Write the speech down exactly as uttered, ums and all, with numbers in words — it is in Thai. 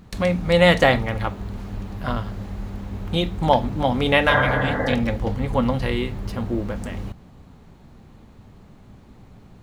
ไม่ไม่แน่ใจเหมือนกันครับอ่านี่หมอหมอมีแนะนำไหมครับอย่างอย่างผมนี่ควรต้องใช้แชมพูแบบไหน